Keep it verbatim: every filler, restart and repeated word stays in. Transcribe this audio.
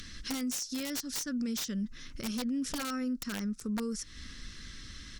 hence years of submission, a hidden flowering time for both.